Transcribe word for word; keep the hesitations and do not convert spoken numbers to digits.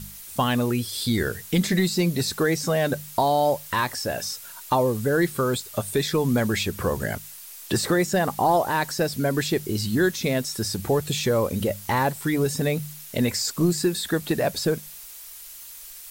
finally here. Introducing Disgraceland All Access, our very first official membership program. Disgraceland All Access membership is your chance to support the show and get ad-free listening, an exclusive scripted episode